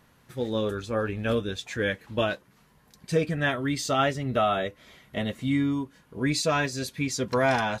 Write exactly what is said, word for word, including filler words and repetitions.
loaders already know this trick, but taking that resizing die, and if you resize this piece of brass